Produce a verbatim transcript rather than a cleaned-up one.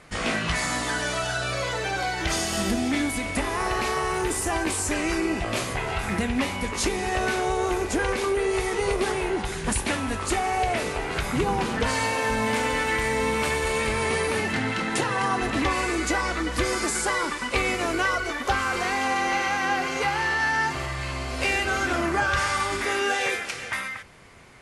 The music dance and sing, they make the children really ring. I spend the day, your band. Call it morning, driving through the sun, in and out the valley, yeah, in and around the lake.